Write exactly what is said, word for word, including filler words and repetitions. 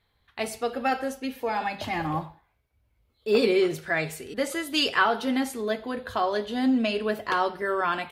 I spoke about this before on my channel. It is pricey. This is the Algenist Liquid Collagen made with L-guronic